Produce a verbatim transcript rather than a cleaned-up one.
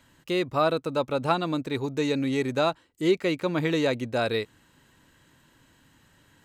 K ಭಾರತದ ಪ್ರಧಾನಮಂತ್ರಿ ಹುದ್ದೆಯನ್ನು ಏರಿದ ಏಕೈಕ ಮಹಿಳೆಯಾಗಿದ್ದಾರೆ.